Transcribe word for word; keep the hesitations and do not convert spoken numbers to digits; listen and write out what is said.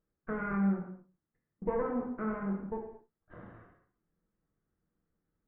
um, they don't um,